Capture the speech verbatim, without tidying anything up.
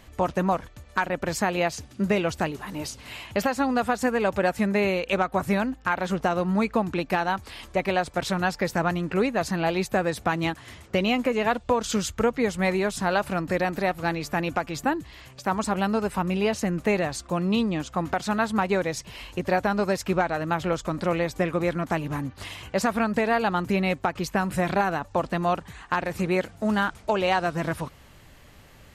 por temor a represalias de los talibanes. Esta segunda fase de la operación de evacuación ha resultado muy complicada, ya que las personas que estaban incluidas en la lista de España tenían que llegar por sus propios medios a la frontera entre Afganistán y Pakistán. Estamos hablando de familias enteras, con niños, con personas mayores y tratando de esquivar además los controles del gobierno talibán. Esa frontera la mantiene Pakistán cerrada por temor a recibir una oleada de refugiados.